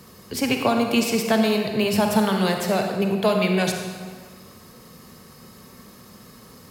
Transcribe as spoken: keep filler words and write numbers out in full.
Silikoonitissistä, niin, niin sä oot sanonut, että se niin kuin toimii myös